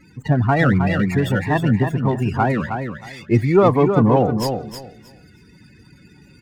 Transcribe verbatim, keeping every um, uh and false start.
ten hiring managers are having difficulty hiring. If you have open roles,